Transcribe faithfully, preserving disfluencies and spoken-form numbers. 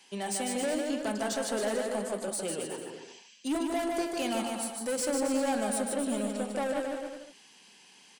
iluminación L E D y pantallas solares con fotocélula. Y un puente que nos dé seguridad a nosotros y a nuestros padres